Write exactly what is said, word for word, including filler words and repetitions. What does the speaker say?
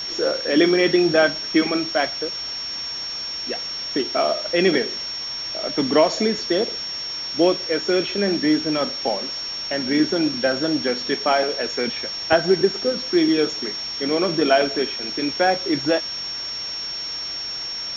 uh, eliminating that human factor. Yeah, see, uh, anyways, uh, to grossly state, both assertion and reason are false, and reason doesn't justify assertion. As we discussed previously in one of the live sessions, in fact, it's the